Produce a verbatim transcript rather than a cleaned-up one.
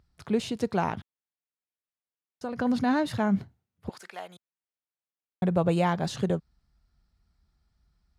het klusje te klaar. Zal ik anders naar huis gaan? Vroeg de kleine. Maar de Baba Yaga schudde.